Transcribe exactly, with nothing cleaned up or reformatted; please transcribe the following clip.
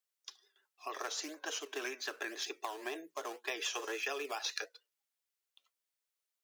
El recinte s'utilitza principalment per a hoquei sobre gel i bàsquet.